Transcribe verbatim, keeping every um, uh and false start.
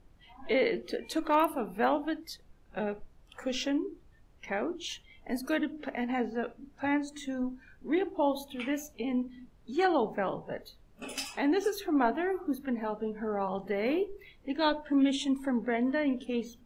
It t- took off a velvet uh, cushion couch and is going to and has uh, plans to reupholster this in yellow velvet. And this is her mother, who's been helping her all day. They got permission from Brenda in case